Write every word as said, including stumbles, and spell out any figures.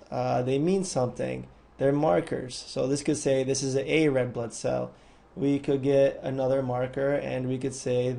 uh, they mean something. They're markers. So this could say this is a red blood cell. We could get another marker and we could say